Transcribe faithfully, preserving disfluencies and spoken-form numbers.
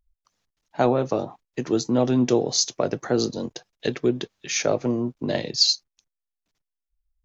However, it was not endorsed by the president, Edward Chavannes.